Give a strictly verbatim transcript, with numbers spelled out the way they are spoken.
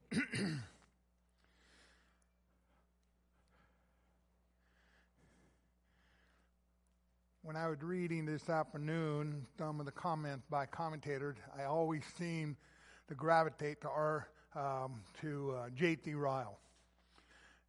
When I was reading this afternoon some of the comments by commentators, I always seem to gravitate to our um, to uh, J T Ryle.